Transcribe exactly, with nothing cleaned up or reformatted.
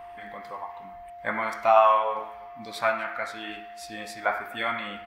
y encuentro más cómodo. Hemos estado dos años casi sin, sin la afición y